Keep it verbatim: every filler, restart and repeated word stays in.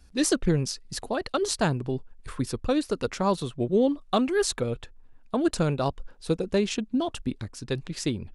This appearance is quite understandable if we suppose that the trousers were worn under a skirt and were turned up so that they should not be accidentally seen.